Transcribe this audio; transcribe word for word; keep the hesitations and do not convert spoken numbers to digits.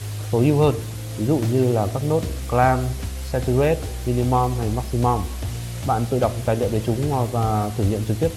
tối ưu hơn, ví dụ như là các nốt clamp, saturate, minimum hay maximum. Bạn tự đọc tài liệu về chúng và thử nghiệm trực tiếp